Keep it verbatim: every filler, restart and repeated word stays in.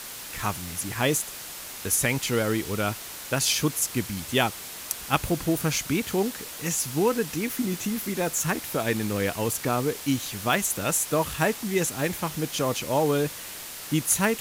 Kavli. Sie heißt The Sanctuary oder das Schutzgebiet. Ja, apropos Verspätung, es wurde definitiv wieder Zeit für eine neue Ausgabe. Ich weiß das, doch halten wir es einfach mit George Orwell. Die Zeit